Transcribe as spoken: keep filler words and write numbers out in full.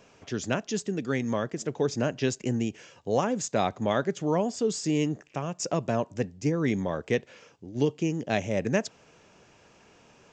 Not just in the grain markets, and of course, not just in the livestock markets. We're also seeing thoughts about the dairy market looking ahead. And that's